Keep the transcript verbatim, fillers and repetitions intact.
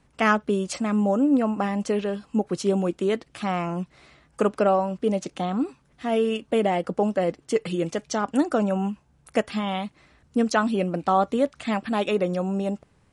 កាលពីឆ្នាំមុនខ្ញុំបានជ្រើសរើសមុខវិជ្ជាមួយទៀតខាងគ្រប់គ្រងពាណិជ្ជកម្មហើយពេលដែលកំពុងតែរៀនចិត្តចប់ហ្នឹងក៏ខ្ញុំគិតថាខ្ញុំចង់រៀនបន្តទៀតខាងផ្នែកអីដែលខ្ញុំមាន